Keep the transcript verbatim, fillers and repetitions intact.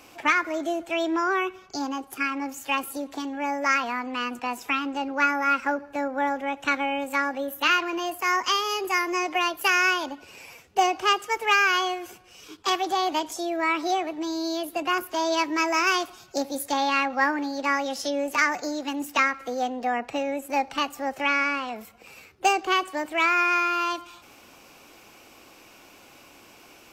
Probably do three more. In a time of stress, you can rely on man's best friend. And while I hope the world recovers, I'll be sad when this all ends. On the bright side, the pets will thrive. Every day that you are here with me is the best day of my life. If you stay, I won't eat all your shoes. I'll even stop the indoor poos. The pets will thrive. The pets will thrive.